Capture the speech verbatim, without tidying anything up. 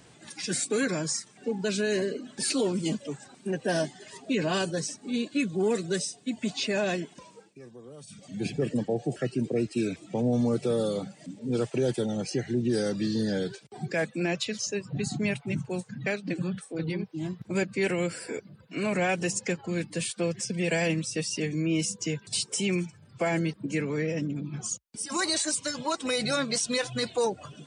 Шестой раз. Тут даже слов нету. Это и радость, и, и гордость, и печаль. Первый раз «Бессмертный на полку» хотим пройти. По-моему, это мероприятие, наверное, всех людей объединяет. Как начался «Бессмертный полк», каждый год ходим. Во-первых, ну, радость какую-то, что вот собираемся все вместе, чтим память героя, они у нас. Сегодня шестой год мы идем в «Бессмертный полк».